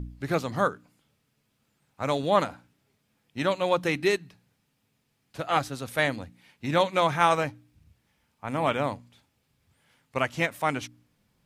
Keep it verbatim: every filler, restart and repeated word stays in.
because I'm hurt. I don't want to. You don't know what they did to us as a family. You don't know how they, I know I don't. But I can't find a